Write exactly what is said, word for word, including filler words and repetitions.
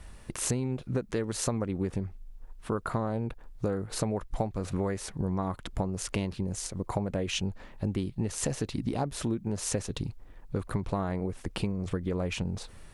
It seemed that there was somebody with him, for a kind, though somewhat pompous voice remarked upon the scantiness of accommodation and the necessity, the absolute necessity, of complying with the king's regulations.